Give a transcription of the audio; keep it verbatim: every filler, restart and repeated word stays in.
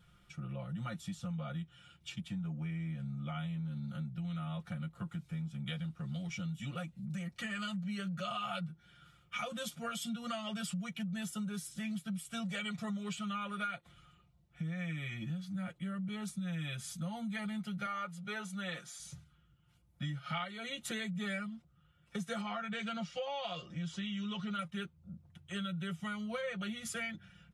for the Lord. You might see somebody cheating the way and lying and, and doing all kind of crooked things and getting promotions. You like, there cannot be a God. How this person doing all this wickedness and this things to still getting promotion, all of that? Hey, that's not your business. Don't get into God's business. The higher you take them, it's the harder they're going to fall. You see, you're looking at it in a different way. But he's saying,